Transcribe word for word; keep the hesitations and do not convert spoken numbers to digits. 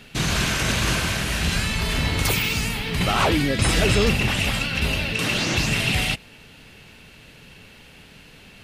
バリが使うぞ。